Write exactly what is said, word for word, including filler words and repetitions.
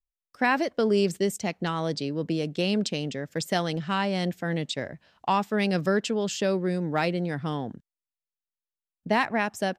Kravet believes this technology will be a game changer for selling high-end furniture, offering a virtual showroom right in your home. That wraps up